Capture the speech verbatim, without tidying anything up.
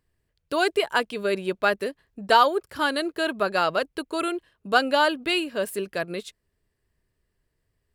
توتہِ اکہِ ؤرۍ پتہٕ داؤد خانن کٔر بغاوت تہٕ کوٚرُن بنگال بیٚیہِ حٲصِل کرنٕچ۔